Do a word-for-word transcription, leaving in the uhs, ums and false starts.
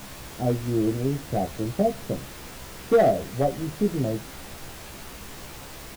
a urinary tract infection. So, what you should make